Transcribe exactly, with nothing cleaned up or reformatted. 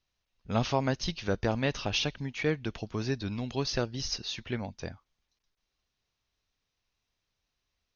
L'informatique va permettre à chaque mutuelle de proposer de nombreux services supplémentaires.